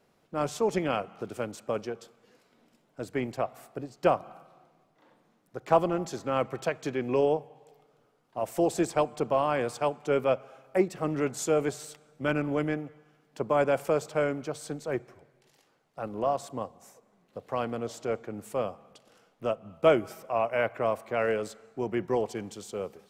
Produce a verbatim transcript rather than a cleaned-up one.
Now, sorting out the defence budget has been tough, but it's done. The Covenant is now protected in law. Our Forces Help to Buy has helped over eight hundred service men and women to buy their first home just since April. And last month, the Prime Minister confirmed that both our aircraft carriers will be brought into service.